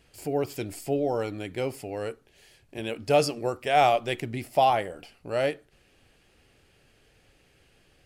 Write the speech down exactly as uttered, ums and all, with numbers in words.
fourth and four and they go for it and it doesn't work out, they could be fired, right?